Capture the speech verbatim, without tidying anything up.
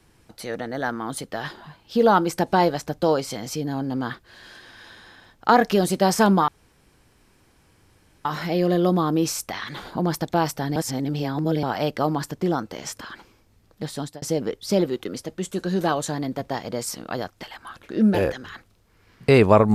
Joiden elämä on sitä hilaamista päivästä toiseen. Siinä on nämä, arki on sitä samaa. Ei ole lomaa mistään. Omasta päästään ei on molia eikä omasta tilanteestaan. Jos on sitä sel- selviytymistä, pystyykö hyväosainen tätä edes ajattelemaan, ymmärtämään? Ei varmaan.